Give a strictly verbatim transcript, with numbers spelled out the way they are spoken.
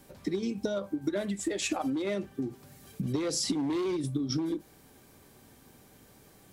trinta, o grande fechamento desse mês do junho